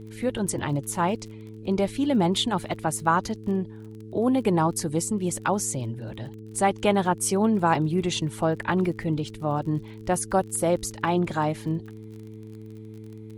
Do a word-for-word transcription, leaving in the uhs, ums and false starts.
führt uns in eine Zeit, in der viele Menschen auf etwas warteten, ohne genau zu wissen, wie es aussehen würde. Seit Generationen war im jüdischen Volk angekündigt worden, dass Gott selbst eingreifen